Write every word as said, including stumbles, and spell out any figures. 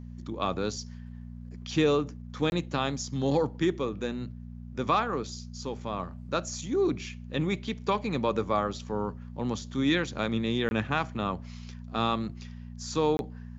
to others killed twenty times more people than the virus so far. That's huge. And we keep talking about the virus for almost two years. I mean, a year and a half now. Um, so